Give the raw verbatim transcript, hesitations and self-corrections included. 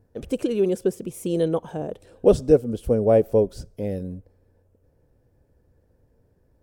and particularly when you're supposed to be seen and not heard. What's the difference between white folks and